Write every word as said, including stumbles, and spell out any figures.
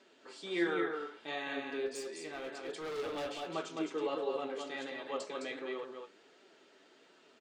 here, and it's, you know, it's, it's really a much, much deeper level of understanding of what's going to make a real